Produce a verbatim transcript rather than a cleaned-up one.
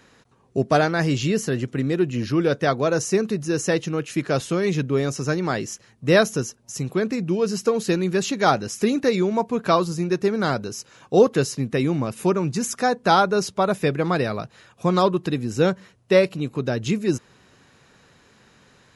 O Paraná registra, de primeiro de julho até agora, cento e dezessete notificações de doenças animais. Destas, cinquenta e duas estão sendo investigadas, trinta e uma por causas indeterminadas. Outras trinta e uma foram descartadas para a febre amarela. Ronaldo Trevisan, técnico da divisão